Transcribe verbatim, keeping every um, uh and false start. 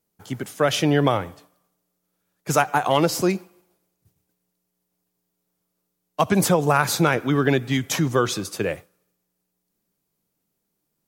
Keep it fresh in your mind. Because I, I honestly, up until last night, we were going to do two verses today.